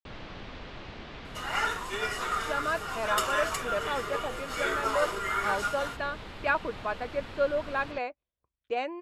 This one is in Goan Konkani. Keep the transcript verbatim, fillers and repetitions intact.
समाज हेरां परस फुडें पावचे खातीर जेन्ना लोक धांवत चलता त्या फुटपाथाचेर चलोवंक लागले तेन्ना